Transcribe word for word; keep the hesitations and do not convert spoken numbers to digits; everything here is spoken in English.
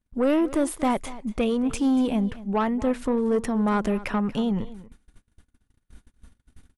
Where does that dainty and wonderful little mother come in?